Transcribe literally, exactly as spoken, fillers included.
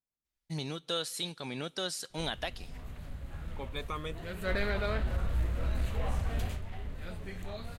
Minutos, cinco minutos, un ataque. Completamente. Ya estaré, ¿verdad? Ya estoy vos.